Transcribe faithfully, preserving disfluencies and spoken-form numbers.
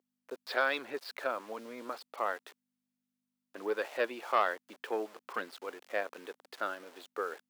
The time has come when we must part. And with a heavy heart he told the prince what had happened at the time of his birth.